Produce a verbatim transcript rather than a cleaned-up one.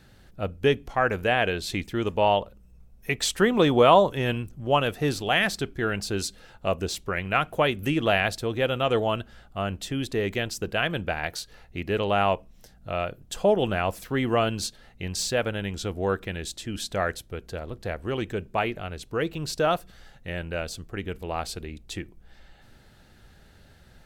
A big part of that is he threw the ball extremely well in one of his last appearances of the spring. Not quite the last. He'll get another one on Tuesday against the Diamondbacks. He did allow uh, total now three runs in seven innings of work in his two starts, but uh, looked to have really good bite on his breaking stuff and uh, some pretty good velocity too.